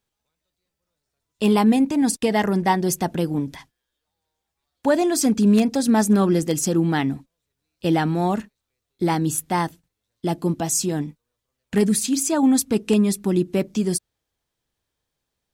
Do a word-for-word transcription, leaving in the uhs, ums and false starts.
En la mente nos queda rondando esta pregunta. ¿Pueden los sentimientos más nobles del ser humano, el amor, la amistad, la compasión, reducirse a unos pequeños polipéptidos